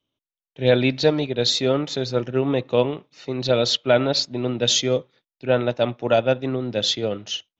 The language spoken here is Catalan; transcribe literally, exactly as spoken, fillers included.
Realitza migracions des del riu Mekong fins a les planes d'inundació durant la temporada d'inundacions.